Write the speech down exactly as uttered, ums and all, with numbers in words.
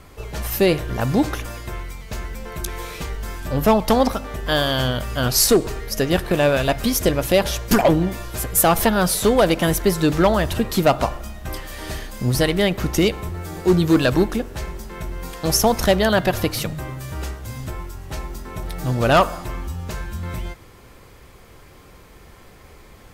fait la boucle, on va entendre un, un saut. C'est-à-dire que la, la piste, elle va faire... Ça, ça va faire un saut avec un espèce de blanc, un truc qui va pas. Donc vous allez bien écouter. Au niveau de la boucle, on sent très bien l'imperfection. Donc voilà.